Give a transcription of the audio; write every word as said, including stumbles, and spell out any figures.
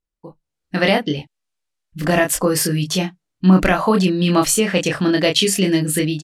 Вряд ли. В городской суете мы проходим мимо всех этих многочисленных заведений.